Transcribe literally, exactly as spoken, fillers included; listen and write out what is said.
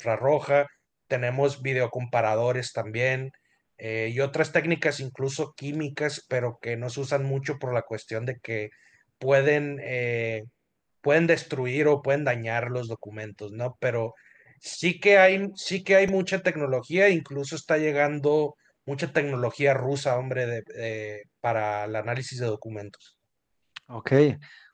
infrarroja, tenemos videocomparadores también, eh, y otras técnicas incluso químicas, pero que no se usan mucho por la cuestión de que pueden, eh, pueden destruir o pueden dañar los documentos, ¿no? Pero sí que hay, sí que hay mucha tecnología, incluso está llegando mucha tecnología rusa, hombre, de, de- para el análisis de documentos. Ok.